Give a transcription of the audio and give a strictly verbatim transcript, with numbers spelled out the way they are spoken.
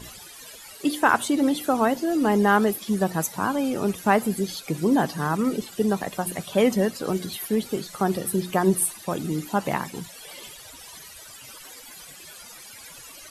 Ich verabschiede mich für heute. Mein Name ist Lisa Kaspari und falls Sie sich gewundert haben, ich bin noch etwas erkältet und ich fürchte, ich konnte es nicht ganz vor Ihnen verbergen.